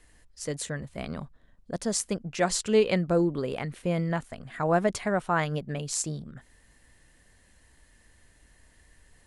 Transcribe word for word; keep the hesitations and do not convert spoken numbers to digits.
said Sir Nathaniel. "Let us think justly and boldly, and fear nothing, however terrifying it may seem."